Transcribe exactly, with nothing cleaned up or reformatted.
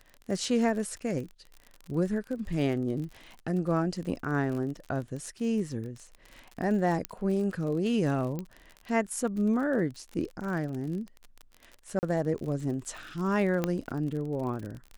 that she had escaped with her companion and gone to the island of the Skeezers, and that Queen Coo ee oh had submerged the island so that it was entirely underwater.